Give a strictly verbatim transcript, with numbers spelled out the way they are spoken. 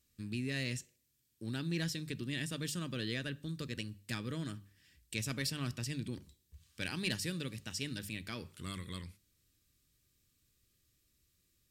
envidia es una admiración que tú tienes a esa persona, pero llega a tal punto que te encabrona que esa persona lo está haciendo y tú no. Pero es admiración de lo que está haciendo, al fin y al cabo. Claro, claro.